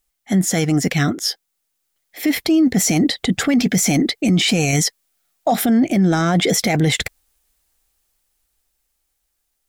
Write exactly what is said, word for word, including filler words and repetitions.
and savings accounts, fifteen percent to twenty percent in shares, often in large established